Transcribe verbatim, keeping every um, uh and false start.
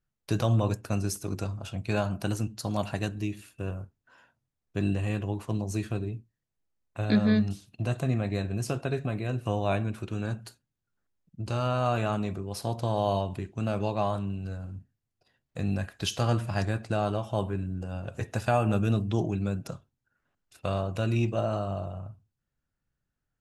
تدمر الترانزستور ده. عشان كده انت لازم تصنع الحاجات دي في في اللي هي الغرفة النظيفة دي. أم، مهم. ده تاني مجال. بالنسبة لتالت مجال فهو علم الفوتونات. ده يعني ببساطة بيكون عبارة عن إنك تشتغل في حاجات لها علاقة بالتفاعل ما بين الضوء والمادة. فده ليه بقى